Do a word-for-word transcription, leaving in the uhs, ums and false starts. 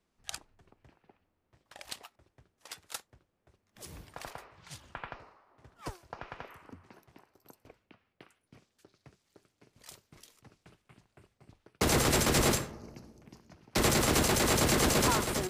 Awesome.